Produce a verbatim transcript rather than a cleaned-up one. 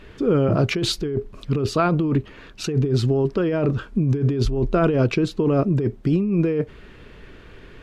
aceste răsaduri se dezvoltă, iar de dezvoltarea acestora depinde